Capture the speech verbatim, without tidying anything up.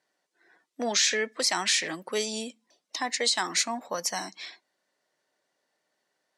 牧师不想使人皈依，他只想生活在